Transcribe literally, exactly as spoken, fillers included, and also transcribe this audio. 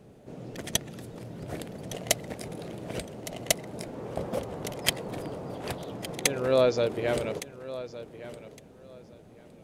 Didn't realize I'd be having a. Didn't realize I'd be having a.